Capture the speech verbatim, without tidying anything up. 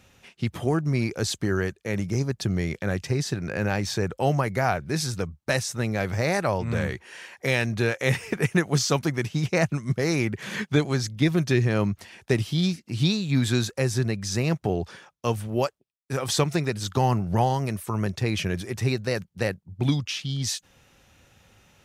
He poured me a spirit and he gave it to me and I tasted it and I said, oh my God, this is the best thing I've had all day. Mm. And, uh, and, and it was something that he hadn't made that was given to him that he, he uses as an example of what, of something that has gone wrong in fermentation. It's, it had that, that blue cheese